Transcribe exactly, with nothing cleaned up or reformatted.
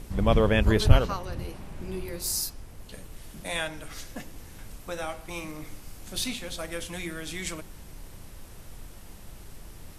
The mother of Andrea Snyder. Holiday, New Year's. Okay. And without being facetious, I guess New Year is usually